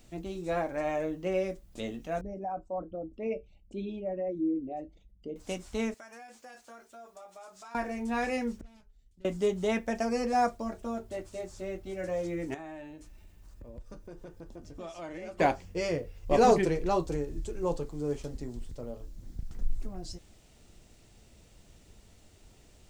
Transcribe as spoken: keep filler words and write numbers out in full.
Tigarelde, Beltra de la Fortote, Tira de Unel, Tete Parata Torto, Babarengaren, de de Petra de la Fortote, Tira de Unel. Orita. E l'altre, l'altre, l'altre cosa che chantevo tutta l'ora. Come si?